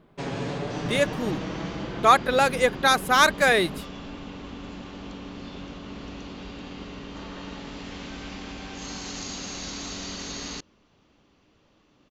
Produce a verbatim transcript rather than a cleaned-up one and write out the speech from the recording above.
देखू, तट लग एकटा शार्क अछि!